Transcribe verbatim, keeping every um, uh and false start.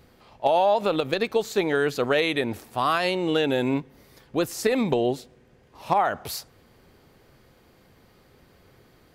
All the Levitical singers arrayed in fine linen with cymbals, harps,